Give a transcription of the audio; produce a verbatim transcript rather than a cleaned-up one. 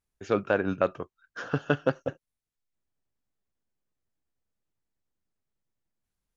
que soltar el dato.